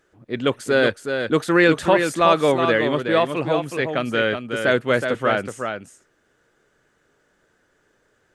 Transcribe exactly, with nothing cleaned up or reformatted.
It looks uh, looks, uh, looks a real looks tough a real slog tough over there. You must be awful homesick, homesick on the, on the, the southwest, southwest of France. Of France.